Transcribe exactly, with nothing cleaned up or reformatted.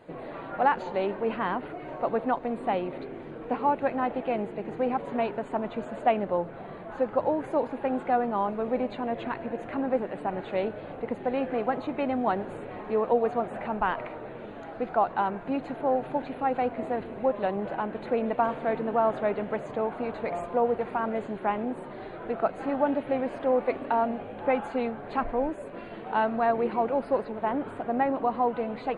Well, actually, we have, but we've not been saved. The hard work now begins because we have to make the cemetery sustainable. So we've got all sorts of things going on. We're really trying to attract people to come and visit the cemetery because, believe me, once you've been in once, you will always want to come back. We've got um, beautiful forty-five acres of woodland um, between the Bath Road and the Wells Road in Bristol for you to explore with your families and friends. We've got two wonderfully restored um, grade two chapels um, where we hold all sorts of events. At the moment we're holding Shakespeare